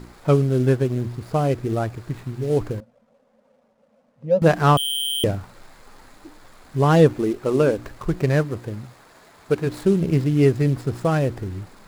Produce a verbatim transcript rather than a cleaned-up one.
only living in society like a fish in water. The other out here, lively, alert, quick in everything, but as soon as he is in society,